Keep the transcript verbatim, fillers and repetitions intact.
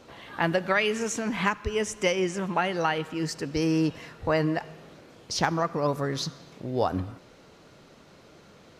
And the greatest and happiest days of my life used to be when Shamrock Rovers won.